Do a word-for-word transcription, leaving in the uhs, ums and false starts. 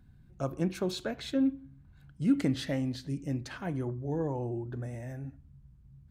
of introspection, you can change the entire world, man.